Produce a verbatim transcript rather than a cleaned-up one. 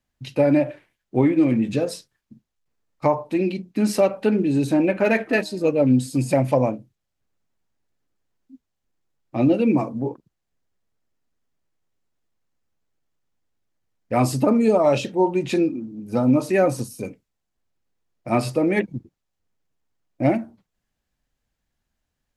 İki tane oyun oynayacağız. Kalktın gittin sattın bizi. Sen ne karaktersiz adammışsın sen falan. Anladın mı? Bu yansıtamıyor, aşık olduğu için nasıl yansıtsın? Yansıtamıyor ki. He?